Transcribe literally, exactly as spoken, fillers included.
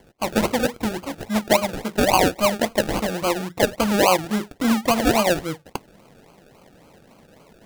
Aquesta activitat no poden superar el trenta per cent de l'import anual brut integral.